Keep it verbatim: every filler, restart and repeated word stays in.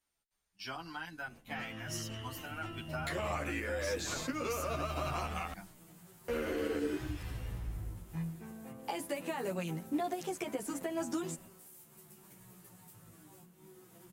John Mindant Keynes mostrerà più tardi Es de Halloween. No dejes que te asusten los dulces.